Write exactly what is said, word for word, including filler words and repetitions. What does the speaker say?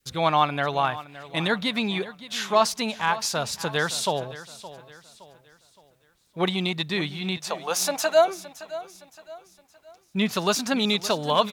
going on in their life, and they're giving you trusting access to their soul. What do you need to do? You need to listen to them. You need to listen to them. You need to love